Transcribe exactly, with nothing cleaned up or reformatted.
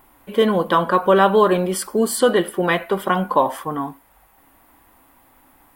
Ritenuta un capolavoro indiscusso del fumetto francofono.